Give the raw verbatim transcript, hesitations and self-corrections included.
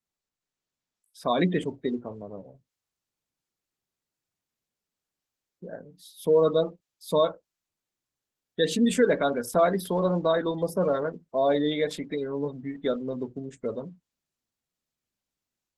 Salih de çok delikanlı adam. Yani sonradan sonra, ya şimdi şöyle kanka, Salih sonradan dahil olmasına rağmen aileye gerçekten inanılmaz büyük yardımlar dokunmuş bir adam.